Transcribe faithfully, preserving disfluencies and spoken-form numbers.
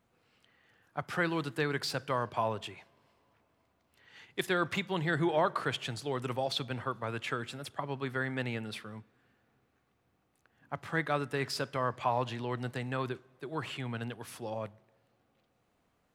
I pray, Lord, that they would accept our apology. If there are people in here who are Christians, Lord, that have also been hurt by the church, and that's probably very many in this room, I pray, God, that they accept our apology, Lord, and that they know that, that we're human and that we're flawed.